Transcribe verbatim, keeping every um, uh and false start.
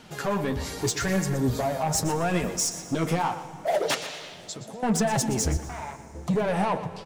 COVID is transmitted by us millennials. No cap. So Quorum's asked me, he's like, you gotta help.